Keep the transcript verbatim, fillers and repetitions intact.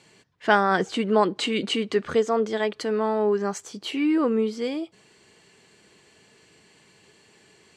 Enfin, tu demandes, tu, tu te présentes directement aux instituts, aux musées?